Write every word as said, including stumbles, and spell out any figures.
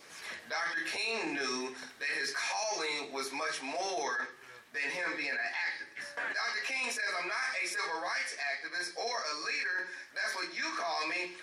Doctor King knew that his calling was much more than him being an activist. Doctor King says, I'm not a civil rights activist or a leader. That's what you call me.